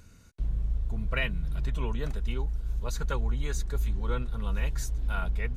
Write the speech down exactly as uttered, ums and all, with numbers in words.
Comprèn, a títol orientatiu, les categories que figuren en l'annex a aquest